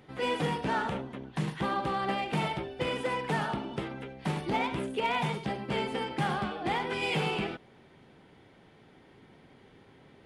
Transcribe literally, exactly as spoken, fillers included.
Physical, I wanna get physical. Let's get into physical. Let me